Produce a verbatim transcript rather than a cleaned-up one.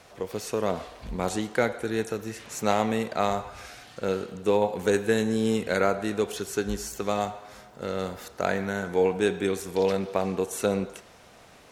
profesora Maříka, který je tady s námi, a do vedení rady, do předsednictva v tajné volbě byl zvolen pan docent